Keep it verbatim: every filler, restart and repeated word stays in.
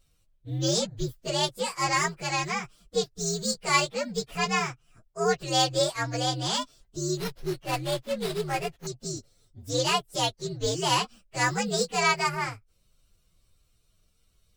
मैं बिस्तरे च आराम करा ना ते टीवी कार्यक्रम दिखा ना। होटले दे अमले ने टीवी ठीक करने च मेरी मदद कीती। जेड़ा चेक इन बिल है कम नहीं करा दा हा।